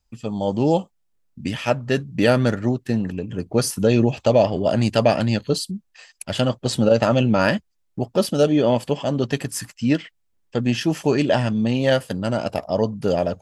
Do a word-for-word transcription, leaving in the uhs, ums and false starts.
في الموضوع بيحدد، بيعمل روتنج للريكوست ده يروح تبع هو انهي تبع انهي قسم، عشان القسم ده يتعامل معاه. والقسم ده بيبقى مفتوح عنده تيكتس كتير، فبيشوفوا ايه الأهمية في ان انا أتع- ارد على